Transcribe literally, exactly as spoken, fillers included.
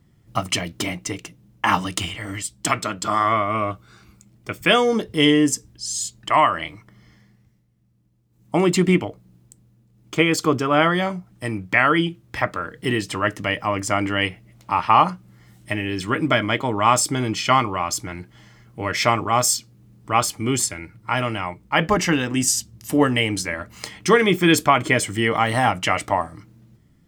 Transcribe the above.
of gigantic alligators. Dun, dun, dun. The film is starring only two people, Kay Scodelario and Barry Pepper. It is directed by Alexandre Aja, and it is written by Michael Rossman and Sean Rossman, or Sean Ross Rasmussen. I don't know. I butchered at least four names there. Joining me for this podcast review, I have Josh Parham.